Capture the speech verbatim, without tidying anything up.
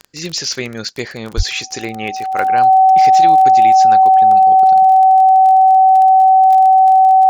Гордимся своими успехами в осуществлении этих программ и хотели бы поделиться накопленным опытом.